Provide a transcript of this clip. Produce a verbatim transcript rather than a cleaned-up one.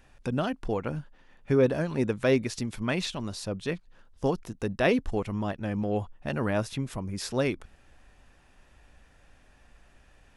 The night porter, who had only the vaguest information on the subject, thought that the day porter might know more, and aroused him from his sleep.